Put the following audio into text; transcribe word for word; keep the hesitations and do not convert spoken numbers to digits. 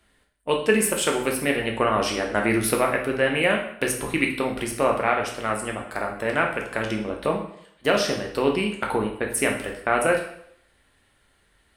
Odtedy sa však vo vesmíre nekonala žiadna vírusová epidémia, bez pochyby k tomu prispela práve štrnásťdňová karanténa pred každým letom a ďalšie metódy, ako infekciám predchádzať,